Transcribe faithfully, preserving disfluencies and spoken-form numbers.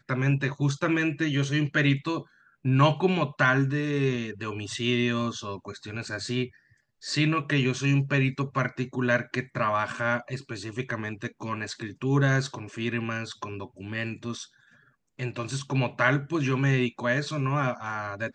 Exactamente, justamente yo soy un perito, no como tal de, de homicidios o cuestiones así, sino que yo soy un perito particular que trabaja específicamente con escrituras, con firmas, con documentos. Entonces, como tal, pues yo me dedico a eso, ¿no? A, a